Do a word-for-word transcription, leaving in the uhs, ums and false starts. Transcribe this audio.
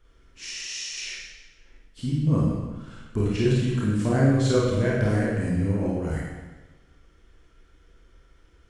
Shh. Keep mum, but just you confine yourself to that diet and you're all right.